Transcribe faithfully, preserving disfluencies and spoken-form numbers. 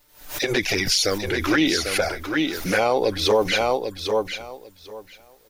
indicates some degree of fact, malabsorption, malabsorption.